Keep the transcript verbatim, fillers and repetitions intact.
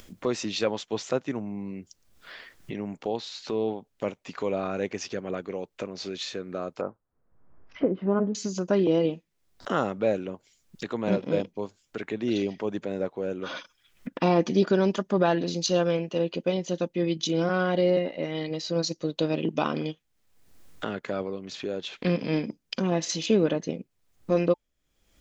Poi sì, ci siamo spostati in un, in un posto particolare che si chiama La Grotta, non so se ci sei andata. Sì, ci sono giusto stata ieri. Ah, bello. E com'era il Mm-mm. tempo? Perché lì un po' dipende da quello. Eh, ti dico, non troppo bello, sinceramente, perché poi è iniziato a piovigginare e nessuno si è potuto avere il bagno. Ah, cavolo, mi spiace. Mm-mm. Eh sì, figurati.